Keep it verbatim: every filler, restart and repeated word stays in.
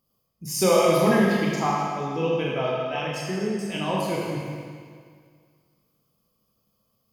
So I was wondering if you could talk a little bit about that experience and also if you